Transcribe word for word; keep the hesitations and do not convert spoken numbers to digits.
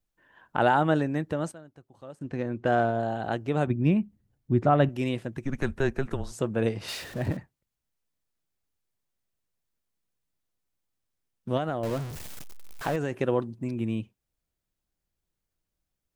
على امل ان انت مثلا انت تكون خلاص انت انت هتجيبها بجنيه ويطلع لك جنيه، فانت كده كلت كلت بصاصه ببلاش. وانا والله حاجه زي كده برضو اتنين جنيه.